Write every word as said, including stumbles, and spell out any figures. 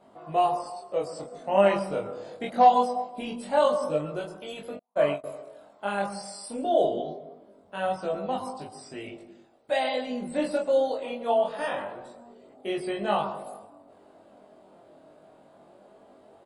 must have surprised them, because he tells them that even faith as small as a mustard seed, barely visible in your hand, is enough.